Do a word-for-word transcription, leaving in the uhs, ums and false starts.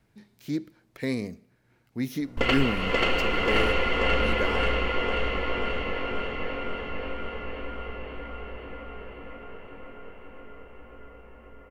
Keep paying. We keep doing until the day we die.